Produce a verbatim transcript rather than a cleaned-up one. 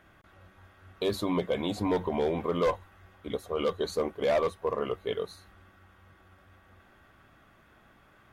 Es un mecanismo como un reloj, y los relojes son creados por relojeros.